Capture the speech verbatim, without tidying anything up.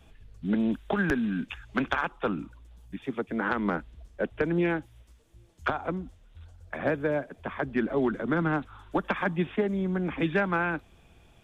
من كل ال... من تعطل بصفة عامة التنمية قائم. هذا التحدي الأول أمامها، والتحدي الثاني من حزامها